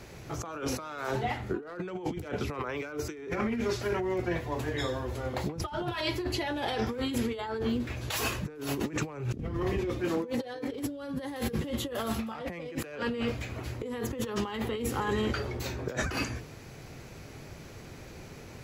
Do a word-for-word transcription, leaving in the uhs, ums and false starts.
I saw the sign. You already know where we got this from. I ain't gotta say it. Let me just spin the wheel thing for a video real fast. Follow my YouTube channel at Breeze Reality. That's, which one? Let me just spin the wheel. It's one that has a picture of my face on it. It has a picture of my face on it.